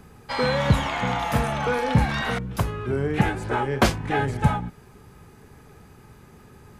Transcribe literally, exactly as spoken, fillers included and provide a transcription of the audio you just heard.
Can't stop, can't stop.